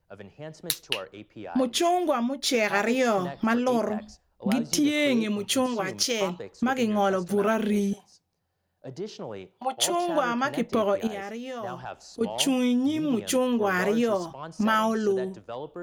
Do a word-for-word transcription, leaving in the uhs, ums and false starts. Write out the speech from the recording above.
Muchungwa muche gario maloro gitienge muchungwa chen magingolo burari. Muchungwa makiporo iario uchunyi muchungwa rio maulu.